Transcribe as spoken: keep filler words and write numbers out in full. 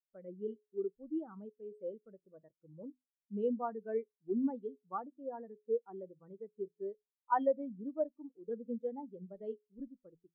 அடிப்படையில் ஒரு புதிய அமைப்பை செயல்படுத்துவதற்கு முன் மேம்பாடுகள் உண்மையில் வாடிக்கையாளருக்கு அல்லது வணிகத்திற்கு அல்லது இருவருக்கும் உதவுகின்றன என்பதை உறுதிப்படுத்திக்